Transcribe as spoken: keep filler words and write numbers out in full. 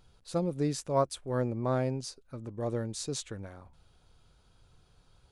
Some of these thoughts were in the minds of the brother and sister now.